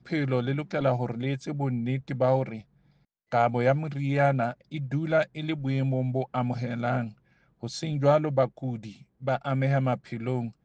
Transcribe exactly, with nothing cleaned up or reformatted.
bophelo le lokela hore le etse bonnete ba hore kabo ya meriana e dula e le boemong bo amohelang. Ho seng jwalo bakudi ba ameha maphelong